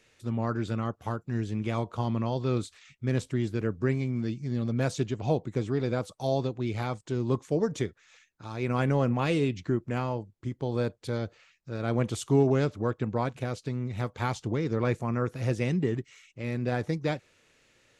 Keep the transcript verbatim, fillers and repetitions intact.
the Martyrs and our partners in Galcom and all those ministries that are bringing the, you know, the message of hope, because really that's all that we have to look forward to. Uh, you know, I know in my age group now, people that, uh, that I went to school with, worked in broadcasting, have passed away. Their life on earth has ended. And I think that